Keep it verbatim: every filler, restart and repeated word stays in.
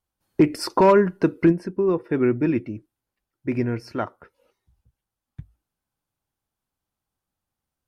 It's called the principle of favorability, beginner's luck.